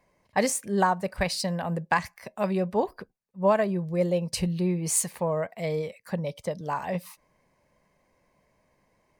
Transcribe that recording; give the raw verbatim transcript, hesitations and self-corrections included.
I just love the question on the back of your book. What are you willing to lose for a connected life?